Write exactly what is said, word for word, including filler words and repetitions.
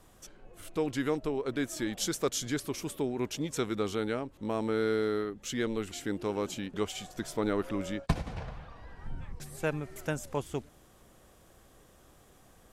W tą dziewiątą edycję i trzysta trzydziestą szóstą rocznicę wydarzenia mamy przyjemność świętować i gościć tych wspaniałych ludzi. Chcemy w ten sposób